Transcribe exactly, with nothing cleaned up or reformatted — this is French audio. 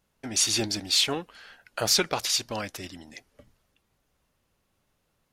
et sixième émissions, un seul participant a été éliminé.